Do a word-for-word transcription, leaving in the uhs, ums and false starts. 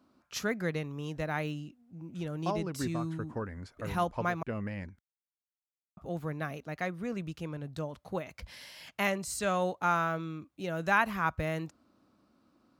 triggered in me that I, you know, needed All LibriVox to recordings are help public my domain overnight. Like I really became an adult quick. And so, um, you know, that happened.